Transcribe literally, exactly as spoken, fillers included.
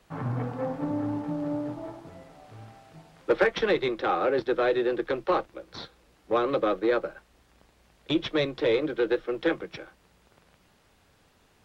The fractionating tower is divided into compartments, one above the other, each maintained at a different temperature.